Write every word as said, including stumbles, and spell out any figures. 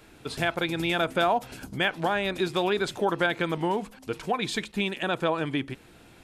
What's happening in the N F L? Matt Ryan is the latest quarterback on the move, the twenty sixteen N F L M V P.